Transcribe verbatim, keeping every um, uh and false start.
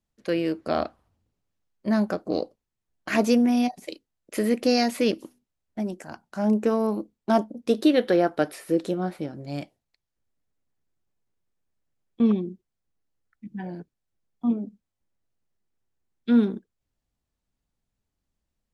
というか、なんかこう、始めやすい、続けやすい、何か環境ができるとやっぱ続きますよね。うん。だから、うん。うん。